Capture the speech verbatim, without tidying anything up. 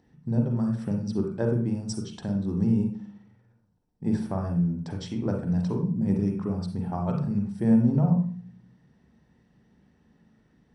None of my friends would ever be on such terms with me. If I am touchy like a nettle, may they grasp me hard and fear me not.